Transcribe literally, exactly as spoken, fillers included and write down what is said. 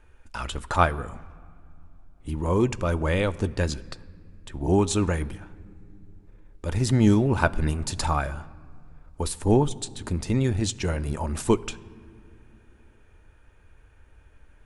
out of Cairo. He rode by way of the desert towards Arabia, but his mule, happening to tire, was forced to continue his journey on foot.